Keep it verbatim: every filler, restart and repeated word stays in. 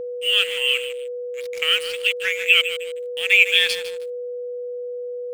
Constantly bringing up money this.